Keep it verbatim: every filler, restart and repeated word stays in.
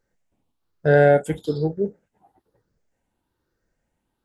آه فيكتور هوجو.